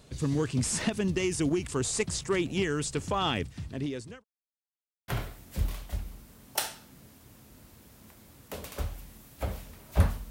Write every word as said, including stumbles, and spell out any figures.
From working seven days a week for six straight years to five, and he has never...